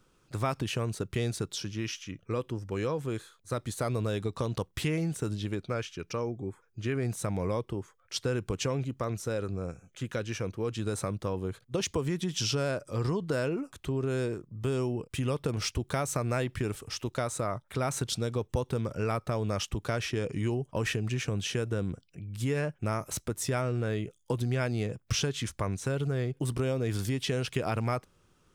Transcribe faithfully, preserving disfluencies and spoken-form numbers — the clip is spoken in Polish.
dwa tysiące pięćset trzydzieści lotów bojowych, zapisano na jego konto pięćset dziewiętnaście czołgów, dziewięć samolotów, cztery pociągi pancerne, kilkadziesiąt łodzi desantowych. Dość powiedzieć, że Rudel, który był pilotem Sztukasa, najpierw Sztukasa klasycznego, potem latał na Sztukasie Ju osiemdziesiąt siedem G na specjalnej odmianie przeciwpancernej, uzbrojonej w dwie ciężkie armaty.